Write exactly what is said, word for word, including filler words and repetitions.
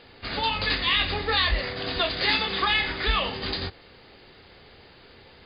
Form this apparatus so Democrats do.